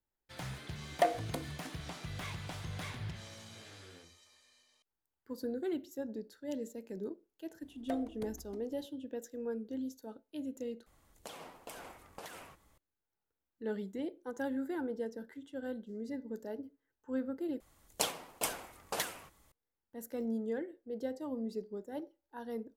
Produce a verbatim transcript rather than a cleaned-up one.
Pour ce nouvel épisode de Truelle et sac à dos, quatre étudiantes du Master Médiation du patrimoine, de l'histoire et des territoires. Leur idée, interviewer un médiateur culturel du Musée de Bretagne pour évoquer les... Pascal Nignol, médiateur au Musée de Bretagne, à Rennes